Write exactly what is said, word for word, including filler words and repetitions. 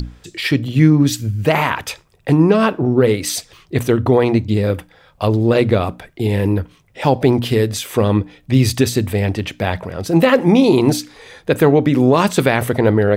should use that and not race if they're going to give a leg up in helping kids from these disadvantaged backgrounds. And that means that there will be lots of African American